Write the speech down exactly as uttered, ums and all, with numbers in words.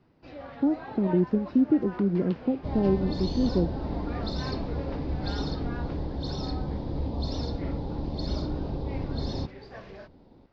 Fox Foundation treated a video of sex trying on the children.